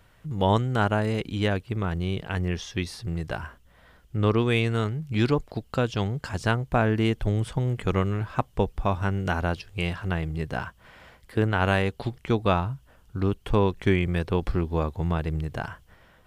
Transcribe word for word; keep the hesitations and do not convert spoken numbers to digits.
먼 나라의 이야기만이 아닐 수 있습니다. 노르웨이는 유럽 국가 중 가장 빨리 동성 결혼을 합법화한 나라 중에 하나입니다. 그 나라의 국교가 루터교임에도 불구하고 말입니다.